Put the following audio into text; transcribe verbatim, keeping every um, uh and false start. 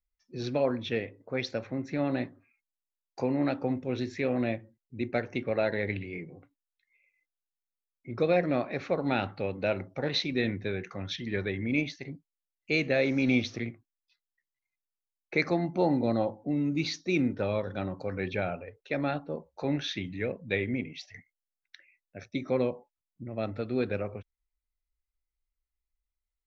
svolge questa funzione con una composizione di particolare rilievo. Il governo è formato dal Presidente del Consiglio dei Ministri e dai ministri, che compongono un distinto organo collegiale chiamato Consiglio dei Ministri. L'articolo novantadue della Costituzione